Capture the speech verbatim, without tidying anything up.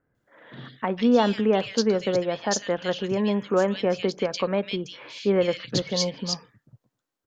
Allí amplía estudios de bellas artes, recibiendo influencias de Giacometti y del expresionismo.